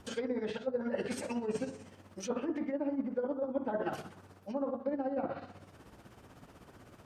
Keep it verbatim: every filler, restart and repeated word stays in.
shaqeynaya shaqadana ay ka socon weysay musharaxiinta geedaha iyo gidaarada uma taagna umana qodbeynaya